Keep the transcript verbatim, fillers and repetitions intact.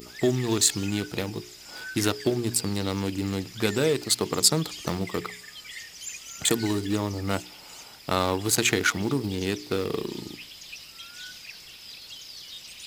помнилось мне прям вот и запомнится мне на многие-многие года, это сто процентов, потому как все было сделано на а, высочайшем уровне, и это